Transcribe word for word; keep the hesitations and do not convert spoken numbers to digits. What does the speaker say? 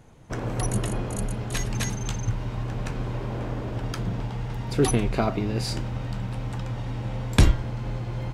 First, I'm gonna copy this.